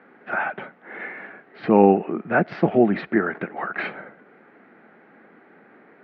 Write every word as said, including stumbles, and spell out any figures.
that. So that's the Holy Spirit that works.